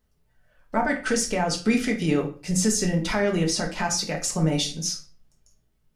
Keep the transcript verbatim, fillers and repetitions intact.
Robert Christgau's brief review consisted entirely of sarcastic exclamations.